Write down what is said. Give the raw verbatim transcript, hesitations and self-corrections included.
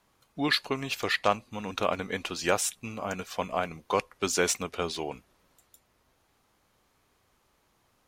Ursprünglich verstand man unter einem Enthusiasten eine von einem Gott besessene Person.